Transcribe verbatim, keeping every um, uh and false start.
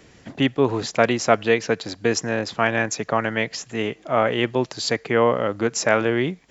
People who study subjects such as business, finance, economics, they are able to secure a good salary